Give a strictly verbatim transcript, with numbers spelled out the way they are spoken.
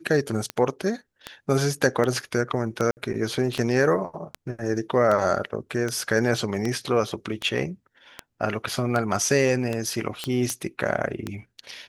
y transporte. No sé si te acuerdas que te había comentado que yo soy ingeniero, me dedico a lo que es cadena de suministro, a supply chain, a lo que son almacenes y logística y